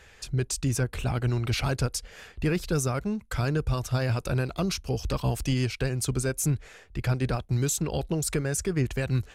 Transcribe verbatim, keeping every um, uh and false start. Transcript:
mit dieser Klage nun gescheitert. Die Richter sagen, keine Partei hat einen Anspruch darauf, die Stellen zu besetzen. Die Kandidaten müssen ordnungsgemäß gewählt werden.